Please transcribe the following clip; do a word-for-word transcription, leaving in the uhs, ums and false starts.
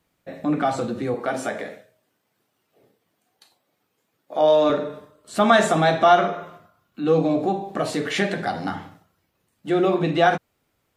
उनका सदुपयोग कर सके और समय समय पर लोगों को प्रशिक्षित करना। जो लोग विद्यार्थी